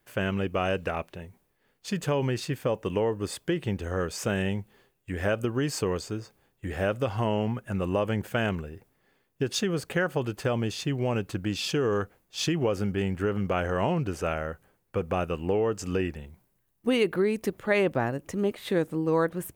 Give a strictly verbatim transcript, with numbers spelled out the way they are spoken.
family by adopting. She told me she felt the Lord was speaking to her, saying, "You have the resources, you have the home and the loving family." Yet she was careful to tell me she wanted to be sure she wasn't being driven by her own desire, but by the Lord's leading. We agreed to pray about it to make sure the Lord was